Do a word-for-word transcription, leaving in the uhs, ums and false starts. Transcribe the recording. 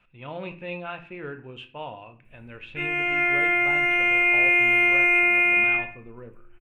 The only thing I feared was fog, and there seemed to be great banks of it off in the direction of the mouth of the river.